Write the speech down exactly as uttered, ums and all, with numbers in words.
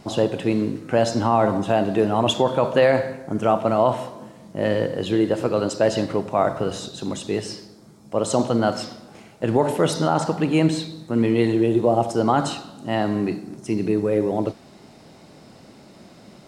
It's right between pressing hard and trying to do an honest work up there and dropping off uh, is really difficult, especially in Croke Park because there's so much space. But it's something that it worked for us in the last couple of games when we really, really got after the match, and um, it seemed to be the way we wanted.